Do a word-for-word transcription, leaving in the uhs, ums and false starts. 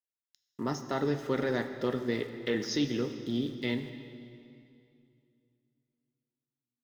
Más tarde fue redactor de "El Siglo" y en